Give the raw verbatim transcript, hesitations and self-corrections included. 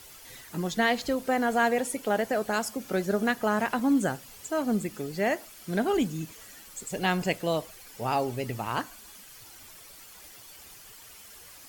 A možná ještě úplně na závěr si kladete otázku, proč zrovna Klára a Honza. Co, Honziku, že? Mnoho lidí se nám řeklo, wow, vy dva?